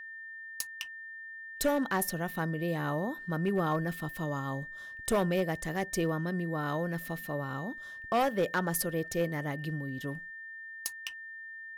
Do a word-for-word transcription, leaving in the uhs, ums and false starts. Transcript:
Tom acora family yao, mami wao na baba wao. Tom e gatagati wa mami wao na baba wao, othe amacorete na rangi muiru.